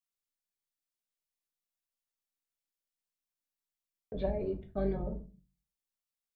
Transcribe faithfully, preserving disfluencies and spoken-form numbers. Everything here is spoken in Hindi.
राइट, हाँ ना।